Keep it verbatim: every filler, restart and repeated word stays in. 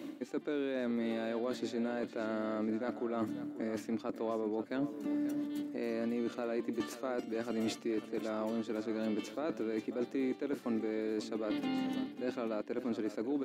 אספר מהאירוע ששינה את המדינה כולה, שמחת תורה בבוקר. אני בכלל הייתי בצפת ביחד עם אשתי אצל ההורים שלה שגרים בצפת, וקיבלתי טלפון בשבת. בדרך כלל הטלפון שלי סגור